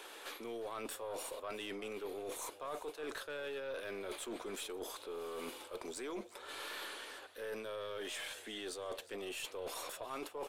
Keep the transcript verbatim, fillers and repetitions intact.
Nu einfach wann die Minde auch Parkhotel kräie en zukünftig auch das Museum. Und äh, ich, wie gesagt, bin ich doch verantwortlich